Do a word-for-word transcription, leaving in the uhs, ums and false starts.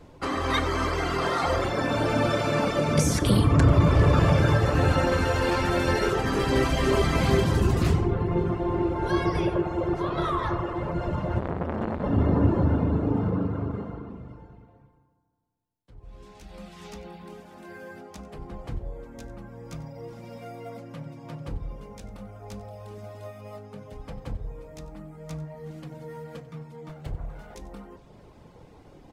Escape.